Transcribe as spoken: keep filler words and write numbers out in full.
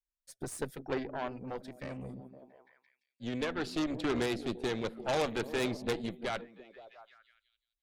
specifically on multifamily. You never seem to amaze me, Tim, with all of the things that you've got